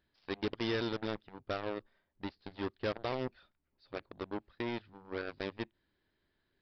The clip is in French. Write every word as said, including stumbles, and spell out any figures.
C'est Gabriel Leblanc qui vous parle des studios de Cœur d'encre sur la Côte de Beaupré. Je vous invite